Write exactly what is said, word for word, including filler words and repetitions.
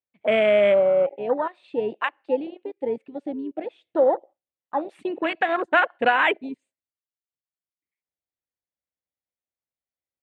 É, eu achei aquele M P três que você me emprestou há uns cinquenta anos atrás.